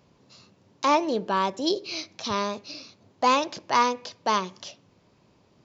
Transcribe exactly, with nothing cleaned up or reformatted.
Anybody can bank, bank, bank.